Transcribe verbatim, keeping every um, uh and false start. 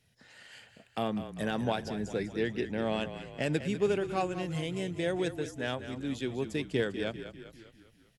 Um, and I'm watching, it's like they're getting her on. And the people that are calling in, hang in, bear with us now. If we lose you, we'll take care of you.